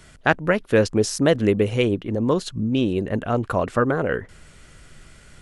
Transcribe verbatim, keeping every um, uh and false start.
At breakfast, Miss Smedley behaved in a most mean and uncalled-for manner.